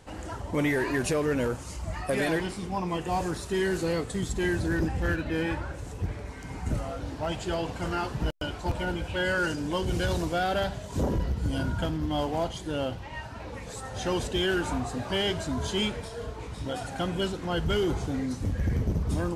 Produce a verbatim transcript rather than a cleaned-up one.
One of your, your children are, have yeah, entered? This is one of my daughter's steers. I have two steers that are in the fair today. Uh, I invite y'all to come out to the Cole County Fair in Logandale, Nevada, and come uh, watch the show steers and some pigs and sheep. But come visit my booth and learn